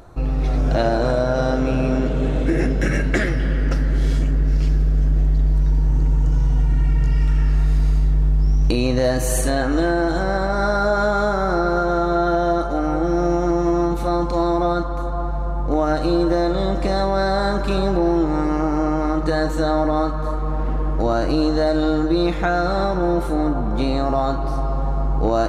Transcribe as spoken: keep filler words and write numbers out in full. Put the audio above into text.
آمين. إذا السماء انفطرت وإذا الكواكب انتثرت وإذا البحار فجرت